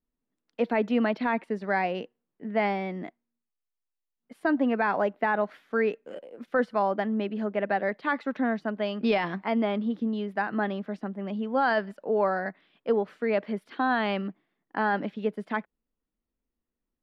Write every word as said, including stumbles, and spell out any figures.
if I do my taxes right, then something about like that'll free, first of all, then maybe he'll get a better tax return or something. Yeah. And then he can use that money for something that he loves, or it will free up his time um, if he gets his tax